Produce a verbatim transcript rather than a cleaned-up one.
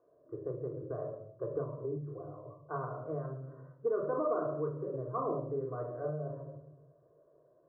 to say things that, that don't age well. Uh, and, you know, some of us were sitting at home being like, uh,